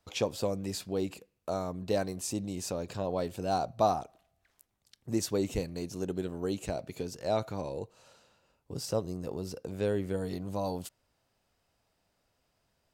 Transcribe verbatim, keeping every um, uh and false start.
workshops on this week um, down in Sydney, so I can't wait for that. But this weekend needs a little bit of a recap because alcohol was something that was very, very involved.